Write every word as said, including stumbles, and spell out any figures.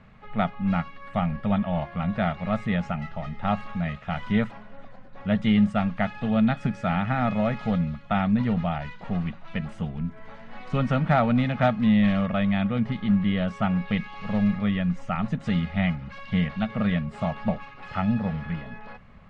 กลับหนักฝั่งตะวันออกหลังจากรัสเซียสั่งถอนทัพในคาร์คิฟและจีนสั่งกักตัวนักศึกษาห้าร้อยคนตามนโยบายโควิดเป็นศูนย์ส่วนเสริมข่าววันนี้นะครับมีรายงานเรื่องที่อินเดียสั่งปิดโรงเรียนสามสิบสี่แห่งเหตุนักเรียนสอบตกทั้งโรงเรียน